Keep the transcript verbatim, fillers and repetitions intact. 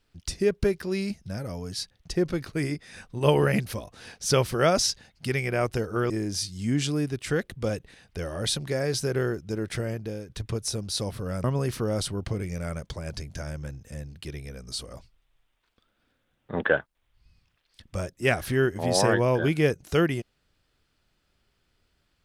typically, not always, typically low rainfall. So for us, getting it out there early is usually the trick, but there are some guys that are that are trying to, to put some sulfur on. Normally for us, we're putting it on at planting time and, and getting it in the soil. Okay. But yeah, if you're if you All say, right, well, yeah. we get thirty